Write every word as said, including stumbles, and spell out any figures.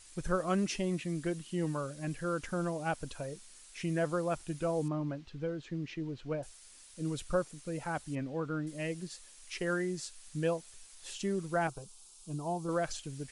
With her unchanging good humor and her eternal appetite, she never left a dull moment to those whom she was with, and was perfectly happy in ordering eggs, cherries, milk, stewed rabbit, and all the rest of the